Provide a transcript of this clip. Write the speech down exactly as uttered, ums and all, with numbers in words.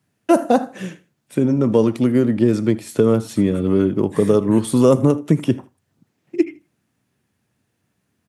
Senin de Balıklı Gölü gezmek istemezsin yani. Böyle o kadar ruhsuz anlattın ki.